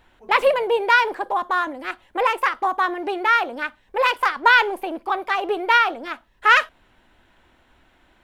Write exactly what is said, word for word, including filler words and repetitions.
และที่มันบินได้มันคือตัวปลอมหรือไงแมลงสาบตัวปลอมมันบินได้หรือไงแมลงสาบบ้านมึงสิงกลไกบินได้หรือไงฮะ